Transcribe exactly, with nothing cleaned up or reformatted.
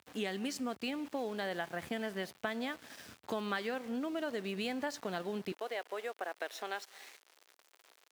y al mismo tiempo una de las regiones de España con mayor número de viviendas con algún tipo de apoyo para personas